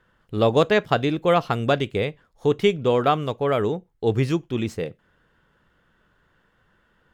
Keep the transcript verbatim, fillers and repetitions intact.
লগতে ফাদিল কৰা সাংবাদিকে সঠিক দৰদাম নকৰাৰো অভিযোগ তুলিছে